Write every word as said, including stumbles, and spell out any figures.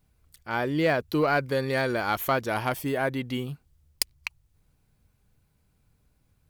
Alia to adelia le afaja hafi aɖiɖi.